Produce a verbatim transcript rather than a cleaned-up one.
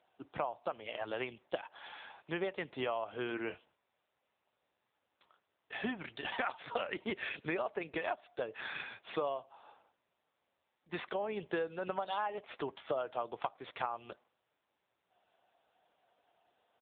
prata med eller inte. Nu vet inte jag hur hur det, alltså, när jag tänker efter, så det ska inte, när man är ett stort företag och faktiskt kan